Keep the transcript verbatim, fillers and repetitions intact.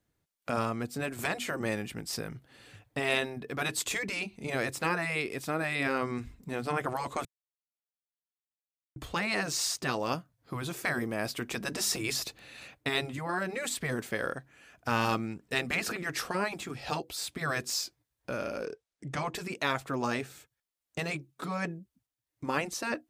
Um, it's an adventure management sim, and but it's two D. You know, it's not a it's not a um, you know it's not like a roller coaster. Play as Stella, who is a fairy master to the deceased, and you are a new Spiritfarer. Um, and basically, you're trying to help spirits uh, go to the afterlife in a good mindset.